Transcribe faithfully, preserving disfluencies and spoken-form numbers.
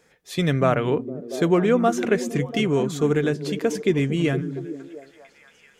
Sin embargo, se volvió más restrictivo sobre las chicas que debían